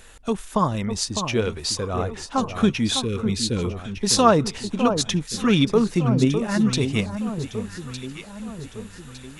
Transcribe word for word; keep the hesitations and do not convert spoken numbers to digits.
"Oh, fie, Missus Jervis," said I. "How could you serve me so? Besides, it looks too free both in me and to him."